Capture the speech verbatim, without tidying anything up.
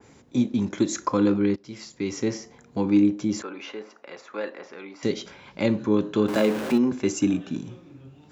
It includes collaborative spaces, mobility solutions as well as A research and prototyping facility